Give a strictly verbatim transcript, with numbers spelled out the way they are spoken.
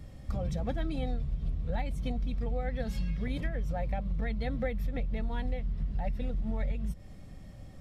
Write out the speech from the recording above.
culture. But I mean, light-skinned people were just breeders. Like I bred them bred to make them one day. I feel look more eggs.